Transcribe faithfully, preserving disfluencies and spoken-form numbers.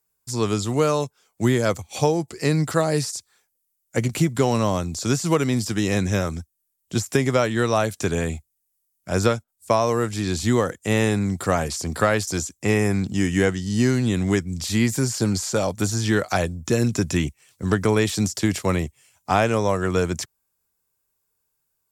of his will. We have hope in Christ. I could keep going on. So this is what it means to be in him. Just think about your life today. As a follower of Jesus, you are in Christ, and Christ is in you. You have union with Jesus himself. This is your identity. Remember Galatians two twenty. I no longer live. It's